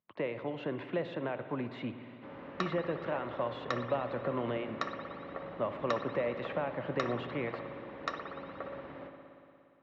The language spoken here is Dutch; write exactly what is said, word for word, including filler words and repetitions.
tegels en flessen naar de politie. Die zetten traangas en waterkanonnen in. De afgelopen tijd is vaker gedemonstreerd.